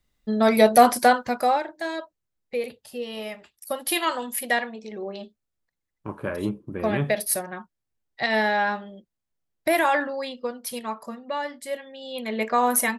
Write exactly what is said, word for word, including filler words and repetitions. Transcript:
Non gli ho dato tanta corda perché continuo a non fidarmi di lui Ok, come bene. persona. Ehm, Però lui continua a coinvolgermi nelle cose